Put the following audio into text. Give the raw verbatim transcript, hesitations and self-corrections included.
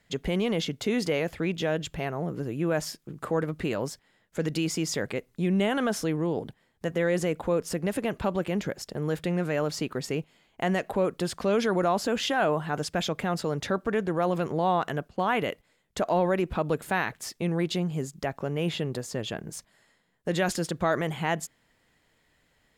opinion issued Tuesday, a three-judge panel of the U S Court of Appeals for the D C Circuit unanimously ruled that there is a, quote, significant public interest in lifting the veil of secrecy, and that, quote, disclosure would also show how the special counsel interpreted the relevant law and applied it to already public facts in reaching his declination decisions. The Justice Department had